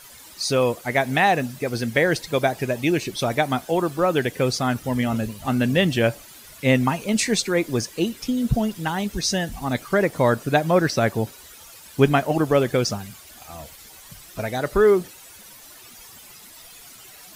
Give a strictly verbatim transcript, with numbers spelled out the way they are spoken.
So I got mad and I was embarrassed to go back to that dealership. So I got my older brother to co-sign for me on the on the Ninja, and my interest rate was eighteen point nine percent on a credit card for that motorcycle with my older brother co-signing. Wow. But I got approved.